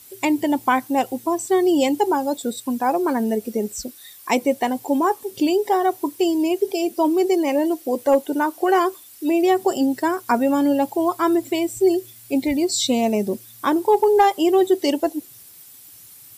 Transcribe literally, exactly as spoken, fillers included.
And తన partner ఉపాసనని ఎంత బాగా చూసుకుంటారో మనందరికీ తెలుసు. అయితే తన కుమార్తె క్లీంకార పుట్టి నేటికి తొమ్మిది నెలలు పూర్తవుతున్నా కూడా మీడియాకు ఇంకా అభిమానులకు ఆమె ఫేస్ని ఇంట్రడ్యూస్ చేయలేదు. అనుకోకుండా ఈరోజు తిరుపతి